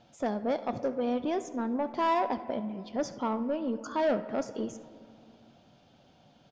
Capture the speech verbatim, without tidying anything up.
Survey of the various non-motile appendages found in eukaryotes is